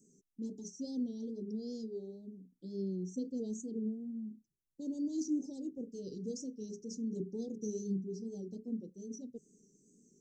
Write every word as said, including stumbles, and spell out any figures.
me apasiona algo nuevo, eh, sé que va a ser un, bueno, no es un hobby porque yo sé que este es un deporte incluso de alta competencia, pero